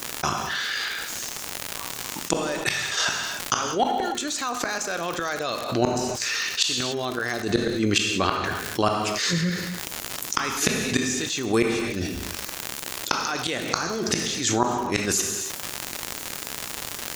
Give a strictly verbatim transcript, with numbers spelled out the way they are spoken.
Uh, but I wonder just how fast that all dried up once she no longer had the W W E machine behind her. Like, mm-hmm. I think this situation, again, I don't think she's wrong in this.